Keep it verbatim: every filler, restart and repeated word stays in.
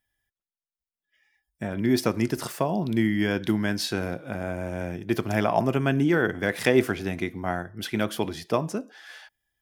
Ja, nu is dat niet het geval. Nu uh, doen mensen uh, dit op een hele andere manier. Werkgevers, denk ik, maar misschien ook sollicitanten.